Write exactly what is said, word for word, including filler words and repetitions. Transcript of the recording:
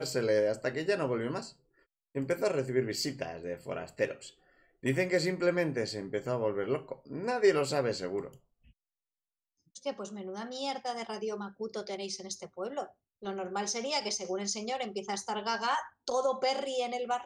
hasta que ya no volvió más. Empezó a recibir visitas de forasteros. Dicen que simplemente se empezó a volver loco. Nadie lo sabe seguro. Hostia, pues menuda mierda de Radio Makuto tenéis en este pueblo. Lo normal sería que según el señor empieza a estar gaga, todo Perry en el bar